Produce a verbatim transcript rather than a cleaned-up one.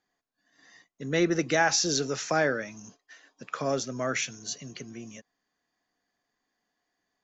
It may be the gases of the firing that cause the Martians inconvenience.